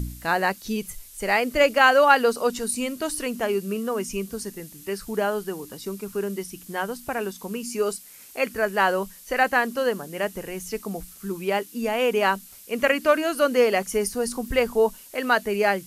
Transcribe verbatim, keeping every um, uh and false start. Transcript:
Cada kit será entregado a los ochocientos treinta y un mil novecientos setenta y tres jurados de votación que fueron designados para los comicios. El traslado será tanto de manera terrestre como fluvial y aérea. En territorios donde el acceso es complejo, el material